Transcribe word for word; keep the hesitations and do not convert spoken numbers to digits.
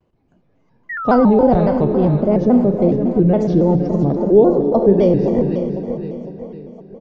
Cal lliurar una còpia impresa en paper i donar-se en format Word o P D F.